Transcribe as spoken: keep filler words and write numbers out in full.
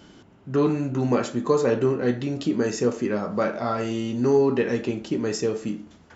don't do much because I don't I didn't keep myself fit ah but I know that I can keep myself fit